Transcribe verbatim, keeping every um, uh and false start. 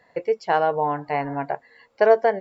అయితే చాలా బావుంటాయన్నమాట. తర్వాత